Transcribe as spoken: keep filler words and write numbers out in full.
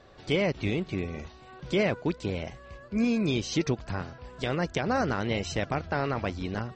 姐短短姐姑姐你你习主他让那加拿大呢写把当那把伊呢